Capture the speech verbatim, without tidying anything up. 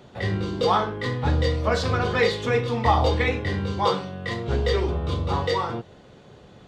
One, and first I'm gonna play straight tumbao, okay? One, and two, and one.